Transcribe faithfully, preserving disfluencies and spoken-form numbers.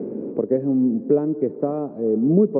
porque es un plan que está eh, muy por